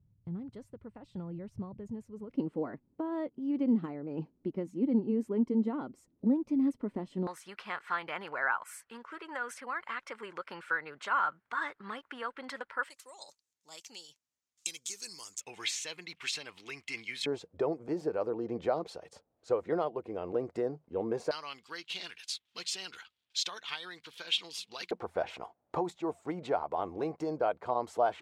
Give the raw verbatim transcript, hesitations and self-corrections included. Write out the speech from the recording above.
and I'm just the professional your small business was looking for. But you didn't hire me because you didn't use LinkedIn Jobs. LinkedIn has professionals you can't find anywhere else, including those who aren't actively looking for a new job, but might be open to the perfect role, like me. In a given month, over seventy percent of LinkedIn users don't visit other leading job sites. So if you're not looking on LinkedIn, you'll miss out on great candidates, like Sandra. Start hiring professionals like a professional. Post your free job on linkedin.com slash